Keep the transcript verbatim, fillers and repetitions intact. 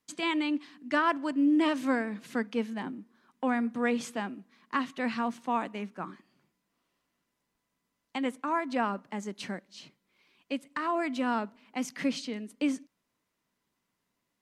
understanding God would never forgive them or embrace them after how far they've gone. And it's our job as a church. It's our job as Christians is